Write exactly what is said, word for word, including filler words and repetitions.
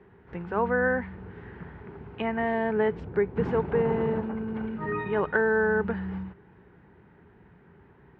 Things over. Anna, let's break this open. Yellow herb.